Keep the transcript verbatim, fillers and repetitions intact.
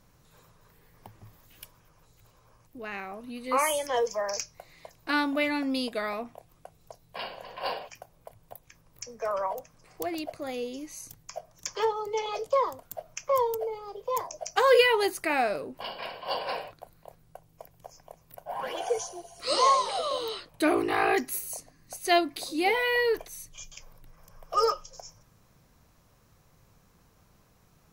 Wow, you just... I am over. Um, wait on me, girl. Girl. Pretty please. Go, Maddie, go. Go, Maddie, go. Oh, yeah, let's go. Donuts. So cute.